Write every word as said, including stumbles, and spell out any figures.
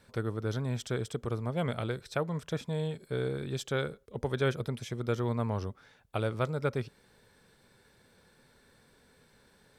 tego wydarzenia jeszcze, jeszcze porozmawiamy, ale chciałbym wcześniej y, jeszcze opowiedziałeś o tym, co się wydarzyło na morzu, ale ważne dla tej